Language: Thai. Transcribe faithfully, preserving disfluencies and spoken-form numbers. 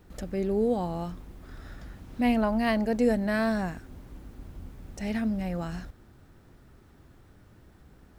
จะไปรู้หรอแม่งแล้วงานก็เดือนหน้าจะให้ทำไงวะ